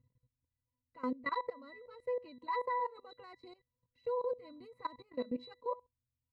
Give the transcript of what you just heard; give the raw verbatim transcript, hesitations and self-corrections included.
કાંતા, તમારી પાસે કેટલા સારા રમકડા છે, શું હું તેમની સાથે રમી શકું?